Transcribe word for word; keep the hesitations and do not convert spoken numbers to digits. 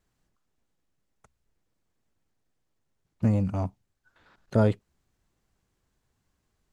اتنين اه. طيب.